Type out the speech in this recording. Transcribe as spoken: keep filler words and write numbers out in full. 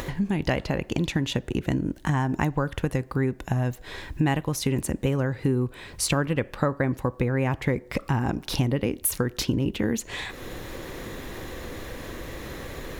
my dietetic internship even, um, I worked with a group of medical students at Baylor who started a program for bariatric um, candidates for teenagers.